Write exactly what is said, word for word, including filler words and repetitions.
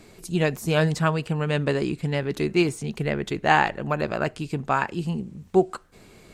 You know, it's the only time we can remember that you can never do this and you can never do that and whatever. Like you can buy, you can book